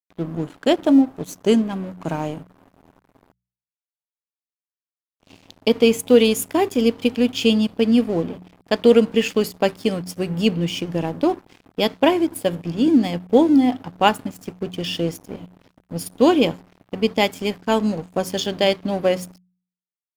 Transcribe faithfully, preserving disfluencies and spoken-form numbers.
любовь к этому пустынному краю. Это история искателей приключений по неволе, которым пришлось покинуть свой гибнущий городок и отправиться в длинное, полное опасности путешествие. В историях обитателей холмов вас ожидает новая встреча